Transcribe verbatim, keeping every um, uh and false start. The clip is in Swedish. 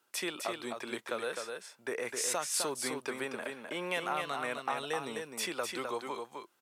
till, till att du inte lyckades, lyckades. Det är exakt, det är exakt så du inte vinner. vinner. Ingen, Ingen annan är en anledning till att du gav upp.